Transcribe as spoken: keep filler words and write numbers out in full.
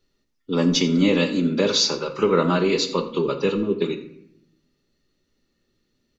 L'enginyera inversa de programari es pot dur a terme utilitzant